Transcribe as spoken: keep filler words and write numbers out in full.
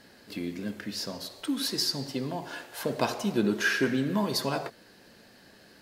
L'impuissance, tous ces sentiments font partie de notre cheminement, ils sont là.